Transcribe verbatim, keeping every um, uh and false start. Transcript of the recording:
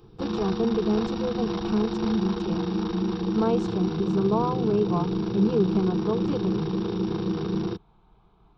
The dragon began to give an account in detail. My strength is a long way off, and you cannot go thither.